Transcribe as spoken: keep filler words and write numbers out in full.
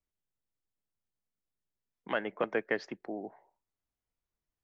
Mano, e quanto é que és tipo.